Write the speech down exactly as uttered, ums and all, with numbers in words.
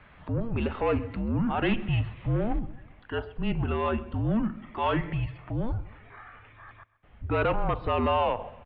பூ மிளகாய் தூள் அரை டீஸ்பூன், காஷ்மீர் மிளகாய் தூள் கால் டீஸ்பூன், கரம் மசாலா